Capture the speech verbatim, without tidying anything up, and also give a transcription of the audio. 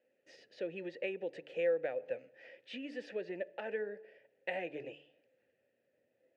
so he was able to care about them. Jesus was in utter agony.